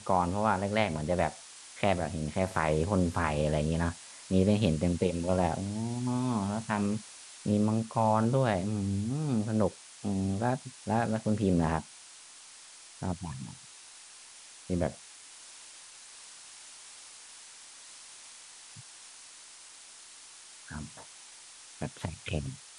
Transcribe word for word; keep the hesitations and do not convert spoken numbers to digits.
ก่อนเพราะว่าแรกๆเหมือนจะแบบแค่แบบเห็นแค่ไฟพ่นไฟอะไรอย่างงี้เนาะนี่ได้เห็นเต็มๆก็แล้วอ๋อแล้วทำมีมังกรด้วยอืมสนุกอืมแล้วแล้วแล้วคุณพิมพ์นะครับชอบแบบไหนที่แบบครับแบบใส่เข็ม